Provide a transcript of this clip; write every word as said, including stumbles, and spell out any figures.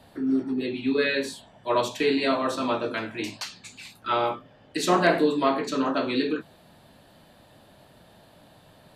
to move to maybe U S or Australia or some other country. Uh, it's not that those markets are not available.